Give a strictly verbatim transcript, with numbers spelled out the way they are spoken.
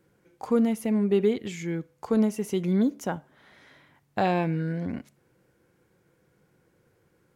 connaissais mon bébé, je connaissais ses limites. Euh,